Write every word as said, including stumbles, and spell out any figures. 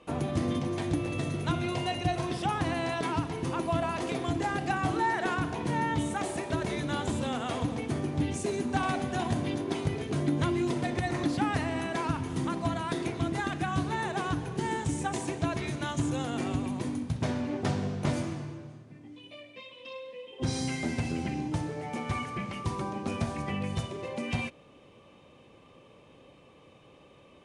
Navio negreiro já era, agora quem manda é a galera nessa cidade-nação. Cidadão, navio negreiro já era, agora quem manda é a galera nessa cidade-nação.